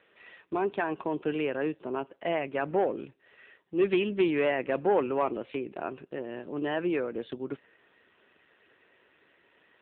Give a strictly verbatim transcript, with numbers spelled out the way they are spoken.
Man kan kontrollera utan att äga boll. Nu vill vi ju äga boll å andra sidan. Och när vi gör det så går det